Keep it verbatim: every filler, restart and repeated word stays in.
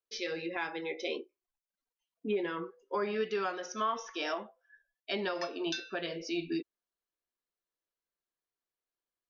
ratio you have in your tank, you know, or you would do on the small scale and know what you need to put in. So you'd be